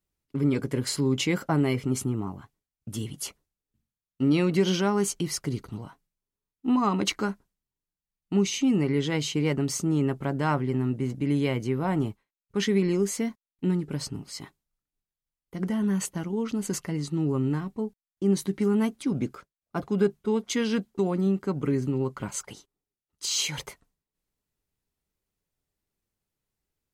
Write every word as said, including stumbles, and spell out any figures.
В некоторых случаях она их не снимала. Девять. Не удержалась и вскрикнула. «Мамочка!» Мужчина, лежащий рядом с ней на продавленном без белья диване, пошевелился, но не проснулся. Тогда она осторожно соскользнула на пол и наступила на тюбик, откуда тотчас же тоненько брызнула краской. «Чёрт!»